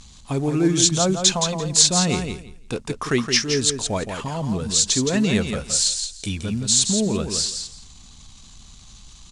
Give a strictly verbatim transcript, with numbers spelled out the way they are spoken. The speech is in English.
I will lose no time in saying that the creature is quite harmless to any of us, even the smallest.